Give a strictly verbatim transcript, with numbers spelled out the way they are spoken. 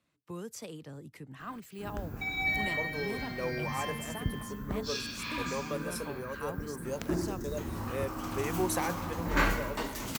både teateret i København i flere år. Hun er netop ansat sammen med sin mand, Sten Nedergaard Haugested.